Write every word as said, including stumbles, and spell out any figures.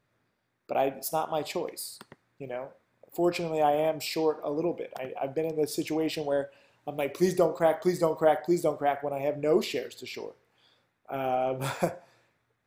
but I, it's not my choice, you know. Fortunately, I am short a little bit. I, I've been in this situation where I'm like, please don't crack, please don't crack, please don't crack, when I have no shares to short. Um,